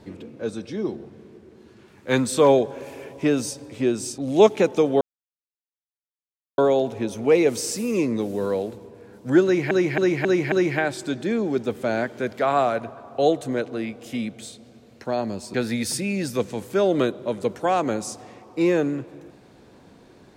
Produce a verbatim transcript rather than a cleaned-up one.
as a Jew. And so his, his look at the world, his way of seeing the world, really, really, really, really has to do with the fact that God ultimately keeps promises, because he sees the fulfillment of the promise in